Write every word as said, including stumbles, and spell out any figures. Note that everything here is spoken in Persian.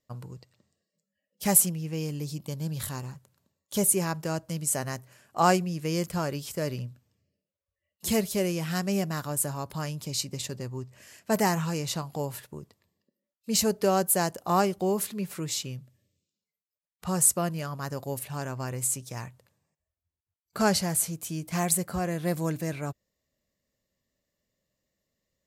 بود. کسی میوه لهیده نمیخرد. کسی هم داد نمیزند آی میوه تاریک داریم. کرکره همه مغازه ها پایین کشیده شده بود و درهایشان قفل بود. میشد داد زد آی قفل میفروشیم. پاسبانی آمد و قفل ها را وارسی کرد. کاش از هیتی طرز کار رولور را